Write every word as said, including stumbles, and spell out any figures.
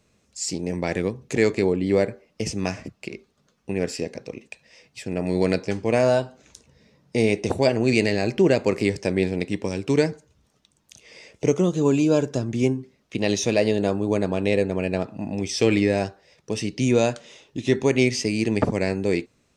Sin embargo, creo que Bolívar es más que Universidad Católica. Hizo una muy buena temporada. Eh, te juegan muy bien en la altura, porque ellos también son equipos de altura. Pero creo que Bolívar también finalizó el año de una muy buena manera, de una manera muy sólida, positiva, y que pueden ir seguir mejorando y